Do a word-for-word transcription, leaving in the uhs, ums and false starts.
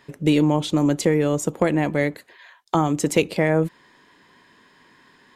the emotional material support network um, to take care of.